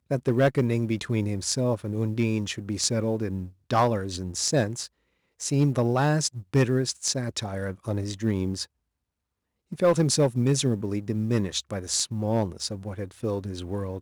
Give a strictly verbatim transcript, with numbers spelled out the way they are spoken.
that the reckoning between himself and Undine should be settled in dollars and cents seemed the last bitterest satire on his dreams. He felt himself miserably diminished by the smallness of what had filled his world.